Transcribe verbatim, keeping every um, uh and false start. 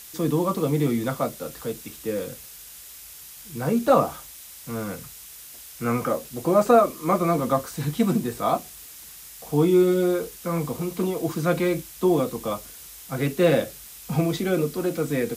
そういう動画とか見る余裕なかったって帰ってきて、泣いたわ。うん。なんか、僕はさ、まだなんか学生気分でさ、こういう、なんか本当におふざけ動画とか上げて、面白いの撮れたぜと